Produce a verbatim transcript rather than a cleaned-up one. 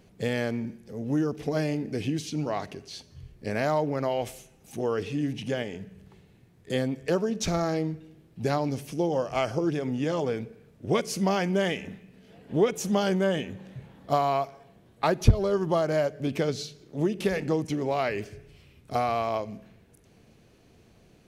and we were playing the Houston Rockets, and Al went off for a huge game. And every time down the floor, I heard him yelling, "What's my name? What's my name?" Uh, I tell everybody that because we can't go through life um,